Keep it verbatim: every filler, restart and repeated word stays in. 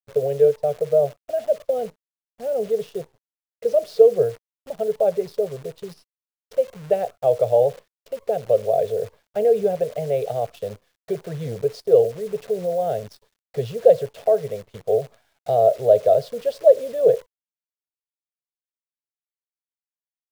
the window at Taco Bell. And I have fun. I don't give a shit. Because I'm sober. I'm one hundred five days sober, bitches. Take that alcohol. Take that Budweiser. I know you have an N A option. Good for you. But still, read between the lines. Because you guys are targeting people uh, like us who just let you do it.